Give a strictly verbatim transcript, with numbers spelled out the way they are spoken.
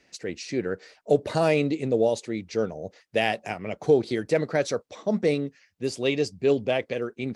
straight shooter, opined in the Wall Street Journal that, I'm going to quote here, Democrats are pumping this latest Build Back Better income